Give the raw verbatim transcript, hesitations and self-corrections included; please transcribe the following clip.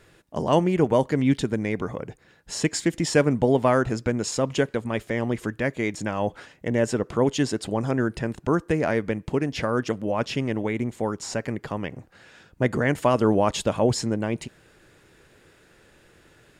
Allow me to welcome you to the neighborhood. six fifty-seven Boulevard has been the subject of my family for decades now, and as it approaches its one hundred tenth birthday, I have been put in charge of watching and waiting for its second coming. My grandfather watched the house in the nineteen...